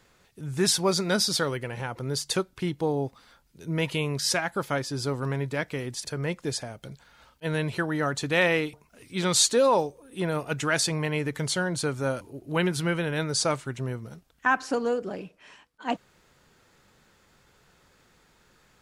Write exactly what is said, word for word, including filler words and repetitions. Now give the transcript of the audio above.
This wasn't necessarily going to happen. This took people making sacrifices over many decades to make this happen. And then here we are today, you know, still, you know, addressing many of the concerns of the women's movement and the suffrage movement. Absolutely. I